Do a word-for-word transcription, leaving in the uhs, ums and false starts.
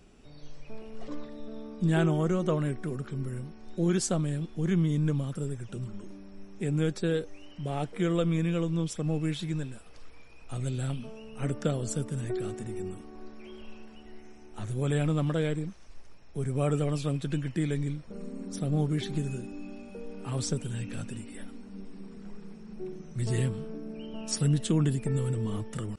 ഞാൻ ഓരോ തവണ ഇട്ട് കൊടുക്കുമ്പോഴും ഒരു സമയം ഒരു മീനിന് മാത്രമേ കിട്ടുന്നുള്ളൂ. എന്ന് വെച്ച് ബാക്കിയുള്ള മീനുകളൊന്നും ശ്രമം ഉപേക്ഷിക്കുന്നില്ല. അതെല്ലാം അടുത്ത അവസരത്തിനായി കാത്തിരിക്കുന്നു. അതുപോലെയാണ് നമ്മുടെ കാര്യം. ഒരുപാട് തവണ ശ്രമിച്ചിട്ടും കിട്ടിയില്ലെങ്കിൽ ശ്രമം ഉപേക്ഷിക്കരുത്. അവസരത്തിനായി കാത്തിരിക്കുക. വിജയം ശ്രമിച്ചുകൊണ്ടിരിക്കുന്നവന് മാത്രമാണ്.